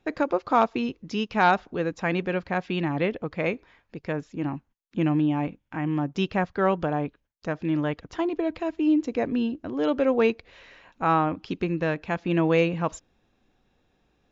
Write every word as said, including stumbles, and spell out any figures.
a cup of coffee, decaf with a tiny bit of caffeine added, okay? Because, you know, you know me, I, I'm a decaf girl, but I definitely like a tiny bit of caffeine to get me a little bit awake. Uh, keeping the caffeine away helps